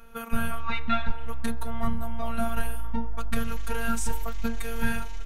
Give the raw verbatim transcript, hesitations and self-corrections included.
Lo que comandamos la brea, pa' que lo crea hace falta que vea.